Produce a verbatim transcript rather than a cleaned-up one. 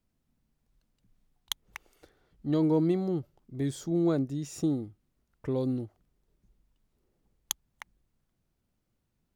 Nyonggo mimu besu wandi si klonu.